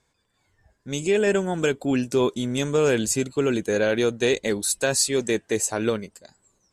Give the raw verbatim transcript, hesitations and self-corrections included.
Miguel era un hombre culto y miembro del círculo literario de Eustaquio de Tesalónica.